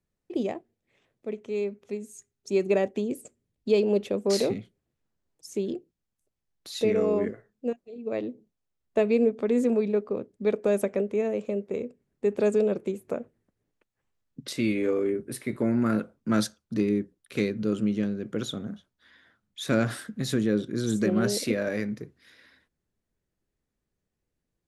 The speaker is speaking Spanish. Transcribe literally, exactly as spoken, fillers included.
iría, porque pues si es gratis y hay mucho aforo, Sí, sí, sí, pero obvio. no sé, igual. También me parece muy loco ver toda esa cantidad de gente detrás de un artista. Sí, obvio. Es que como más, más de que dos millones de personas. O sea, eso ya es, eso es Sí, demasiada gente.